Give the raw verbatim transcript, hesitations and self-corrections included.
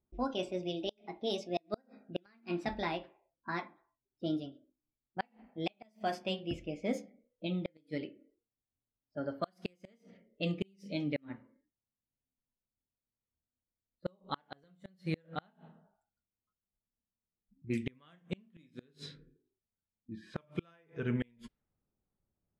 four cases, we'll take a case where both demand and supply are changing. But let us first take these cases individually. So the first case is increase in demand. So our assumptions here are the demand increases, the supply remains.